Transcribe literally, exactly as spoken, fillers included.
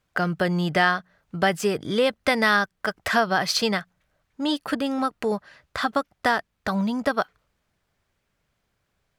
ꯀꯝꯄꯅꯤꯗ budget ꯂꯦꯞꯇꯅ ꯀꯛꯊꯕ ꯑꯁꯤꯅ ꯃꯤ ꯈꯨꯗꯤꯡꯃꯛꯄꯨ ꯊꯕꯛꯇ ꯇꯧꯅꯤꯡꯗꯕ